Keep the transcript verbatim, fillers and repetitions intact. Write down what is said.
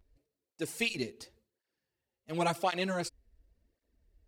defeated. And what I find interesting